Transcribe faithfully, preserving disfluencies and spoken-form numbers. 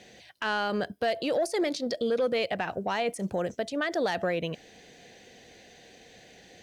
Um, but you also mentioned a little bit about why it's important, but do you mind elaborating?